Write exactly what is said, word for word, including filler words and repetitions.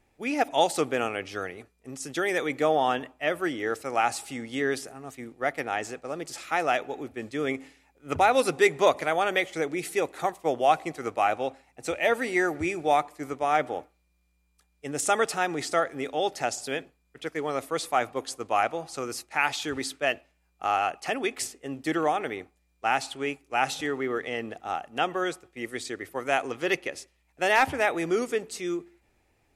We have also been on a journey, and it's a journey that we go on every year for the last few years. I don't know if you recognize it, but let me just highlight what we've been doing. The Bible is a big book, and I want to make sure that we feel comfortable walking through the Bible, and so every year we walk through the Bible. In the summertime, we start in the Old Testament, particularly one of the first five books of the Bible. So this past year, we spent uh, ten weeks in Deuteronomy. Last week, last year, we were in uh, Numbers. The previous year before that, Leviticus. And then after that, we move into